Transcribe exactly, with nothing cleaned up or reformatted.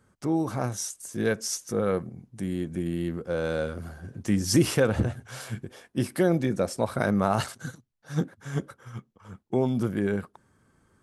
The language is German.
Du hast jetzt äh, die, die, äh, die sichere. Ich gönne dir das noch einmal. Und wir